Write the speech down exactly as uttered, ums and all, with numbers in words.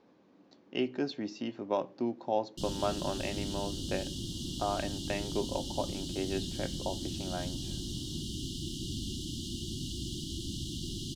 Acres receives about two calls per month on animals that are entangled or caught in cages, traps or fishing lines.